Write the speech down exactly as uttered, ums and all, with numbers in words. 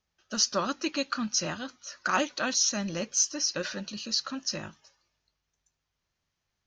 Das dortige Konzert galt als sein letztes öffentliches Konzert.